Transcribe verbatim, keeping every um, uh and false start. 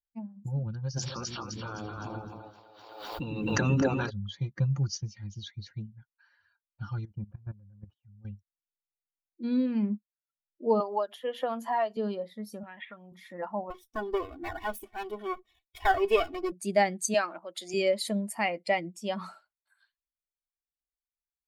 不过我那个是长长的，然后嗯，刚刚那种脆根部吃起来是脆脆的，然后有点淡淡的那个甜味。嗯，我我吃生菜就也是喜欢生吃，然后我生的有那个，还有喜欢就是炒一点那个鸡蛋酱，然后直接生菜蘸酱。